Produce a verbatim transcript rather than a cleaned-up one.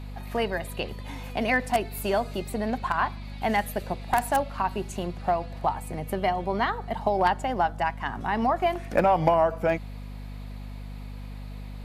flavor escape. An airtight seal keeps it in the pot, and that's the Capresso Coffee Team Pro Plus, and it's available now at whole latte love dot com. I'm Morgan. And I'm Mark. Thank you.